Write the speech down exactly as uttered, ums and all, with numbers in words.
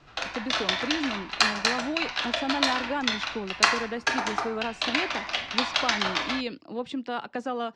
Кабесон признан главой национальной органной школы, которая достигла своего расцвета в Испании и, в общем-то, оказала